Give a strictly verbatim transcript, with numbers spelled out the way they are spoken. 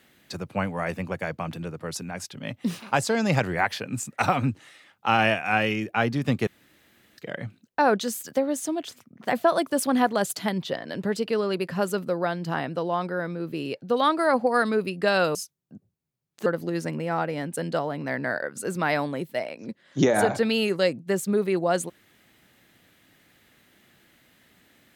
to the point where I think like I bumped into the person next to me. I certainly had reactions. Um, I, I I do think it's scary. Oh, just there was so much. I felt like this one had less tension, and particularly because of the runtime. The longer a movie, the longer a horror movie goes, sort of losing the audience and dulling their nerves is my only thing. Yeah. So to me, like this movie was